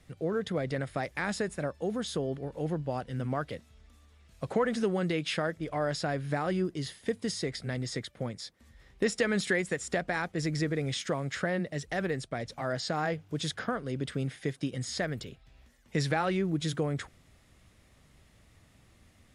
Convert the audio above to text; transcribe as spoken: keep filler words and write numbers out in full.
in order to identify assets that are oversold or overbought in the market. According to the one-day chart, the R S I value is fifty-six ninety-six points. This demonstrates that StepApp is exhibiting a strong trend as evidenced by its R S I, which is currently between fifty and seventy. His value, which is going to